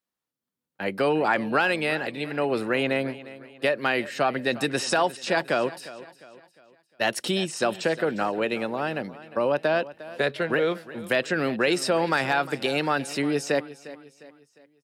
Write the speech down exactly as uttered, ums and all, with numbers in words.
I go, I'm running in. I didn't even know it was raining. Get my shopping done. Did the self-checkout. That's key. Self-checkout, not waiting in line. I'm pro at that. Veteran Ra- move. Veteran move. Race home. I have the game on Sirius X